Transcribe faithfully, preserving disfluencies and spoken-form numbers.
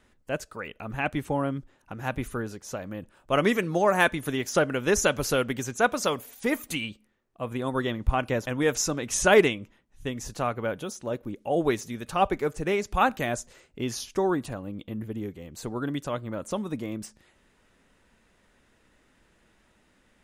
That's great. I'm happy for him. I'm happy for his excitement. But I'm even more happy for the excitement of this episode because it's episode fifty of the Omer Gaming Podcast, and we have some exciting things to talk about, just like we always do. The topic of today's podcast is storytelling in video games. So we're going to be talking about some of the games